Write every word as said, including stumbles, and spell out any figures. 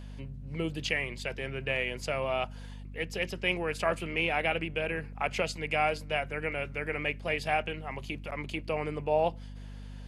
move the chains at the end of the day. And so uh, it's it's a thing where it starts with me. I got to be better. I trust in the guys that they're gonna they're gonna make plays happen. I'm gonna keep I'm gonna keep throwing in the ball.